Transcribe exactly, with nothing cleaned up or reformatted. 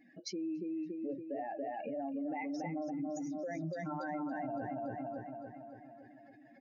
tea with that, that you know, the maximum springtime